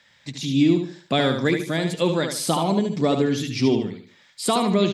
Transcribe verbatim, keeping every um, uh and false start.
To you by our great friends over at Solomon Brothers Jewelry. Solomon Brothers